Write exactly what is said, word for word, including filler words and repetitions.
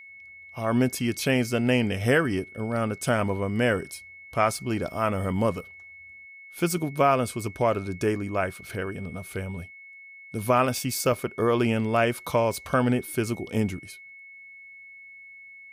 Araminta changed her name to Harriet around the time of her marriage, possibly to honor her mother. Physical violence was a part of the daily life of Harriet and her family. The violence she suffered early in life caused permanent physical injuries.